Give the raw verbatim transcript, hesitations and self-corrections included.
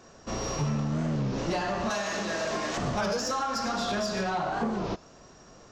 Yeah, we're playing it. Alright, this song is called Stress You Out.